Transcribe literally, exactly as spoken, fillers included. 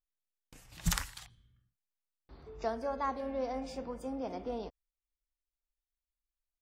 拯救大兵瑞恩是部经典的电影。